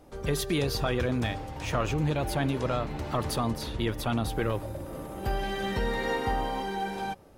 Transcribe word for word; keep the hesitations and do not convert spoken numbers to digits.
S B S հայերենն է, շարժուն հեռացայինի վրա, առցանց եւ ցանասպիրով։